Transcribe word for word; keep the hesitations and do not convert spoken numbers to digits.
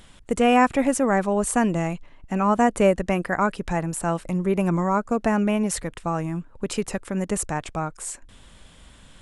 The day after his arrival was Sunday, and all that day the banker occupied himself in reading a Morocco-bound manuscript volume, which he took from the dispatch box.